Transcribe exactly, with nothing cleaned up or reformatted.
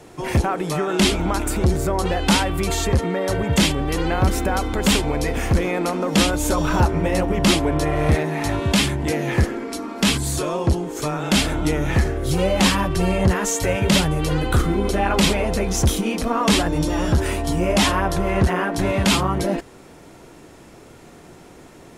Out of your league, my team's on that I V shit, man. We doing it non-stop, pursuing it. Being on the run so hot, man, we doing it. Yeah, so fine. Yeah, yeah, I been, I stay running, and the crew that I'm with, they just keep on running now. Yeah, I been, I been on the